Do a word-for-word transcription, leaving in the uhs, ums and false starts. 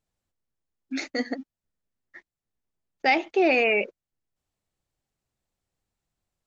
Sabes que